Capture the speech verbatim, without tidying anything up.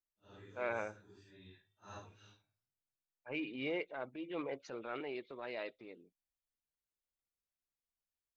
हाँ हाँ। भाई ये अभी जो मैच चल रहा है ना, ये तो भाई आईपीएल।